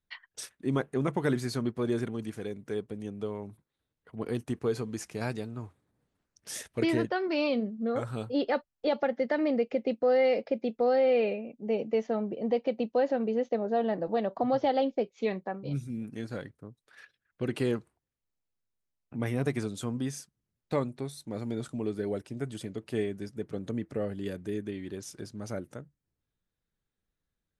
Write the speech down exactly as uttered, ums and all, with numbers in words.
Ima- Un apocalipsis zombie podría ser muy diferente dependiendo como el tipo de zombies que hayan, ¿no? Sí, eso Porque, también, ¿no? ajá, Y, a- y aparte también de qué tipo de, qué tipo de, de, de zombi- de qué tipo de zombies estemos hablando. Bueno, cómo sea la infección también. ujú, exacto. Porque imagínate que son zombies tontos, más o menos como los de Walking Dead. Yo siento que de, de pronto mi probabilidad de, de vivir es, es más alta.